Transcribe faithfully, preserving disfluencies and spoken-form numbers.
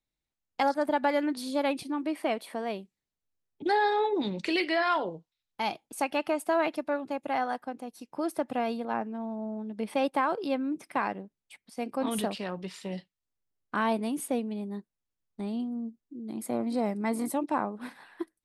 Ela tá trabalhando de gerente num buffet, eu te falei. Não, que legal. É, só que a questão é que eu perguntei pra ela quanto é que custa pra ir lá no, no buffet e tal, e é muito caro. Tipo, sem Onde condição. que é o buffet? Ai, nem sei, menina. Nem, nem sei onde é, mas em São Paulo.